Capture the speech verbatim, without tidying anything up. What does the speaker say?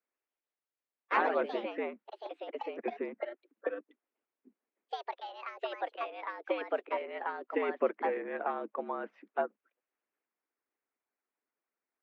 Algo así, sí. Sí, sí, sí. Sí, porque, sí, porque, sí, porque, como así.